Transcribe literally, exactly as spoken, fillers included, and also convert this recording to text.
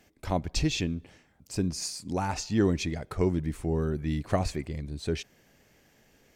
competition since last year when she got COVID before the CrossFit Games. And so she,